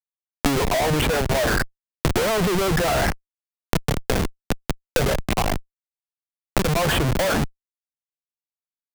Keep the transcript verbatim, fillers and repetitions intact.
You always have water. Well, to go God. The most important